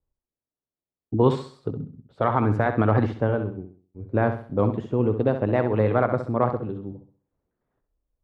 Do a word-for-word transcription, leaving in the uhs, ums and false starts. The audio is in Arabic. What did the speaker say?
بص، بصراحة من ساعة ما الواحد اشتغل واتلهى في دوامة الشغل وكده، فاللعب قليل، بلعب بس مرة واحدة في الأسبوع.